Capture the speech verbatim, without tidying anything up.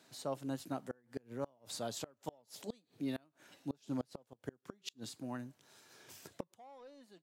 myself, and that's not very good at all. So I started falling asleep, you know, listening to myself up here preaching this morning. But Paul is